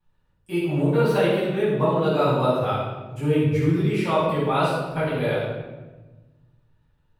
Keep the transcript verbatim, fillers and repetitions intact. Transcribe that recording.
एक मोटरसाइकिल में बम लगा हुआ था जो एक ज्वेलरी शॉप के पास फट गया।